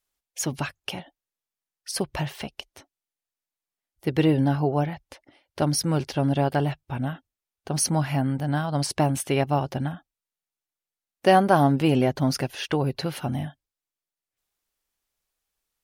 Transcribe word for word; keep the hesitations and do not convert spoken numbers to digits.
Så vacker, så perfekt. Det bruna håret, de smultronröda läpparna, de små händerna och de spänstiga vaderna. Det enda han vill är att hon ska förstå hur tuff han är.